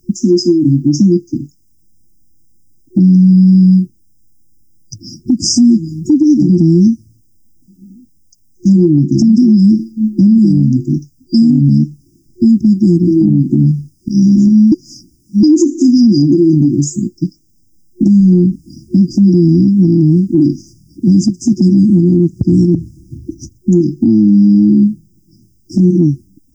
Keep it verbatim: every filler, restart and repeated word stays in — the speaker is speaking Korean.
말씀하신다고 생각해요. 음, 혹시 후배인가요? 아닙니다. 정답이요? 아닙니다. 아닙니다. 후배도 아닙니다. 편집자가 만들어낸 것입니다. 네, 맞습니다. 네, 연습지대로 하는 것, 네, 음, 그래.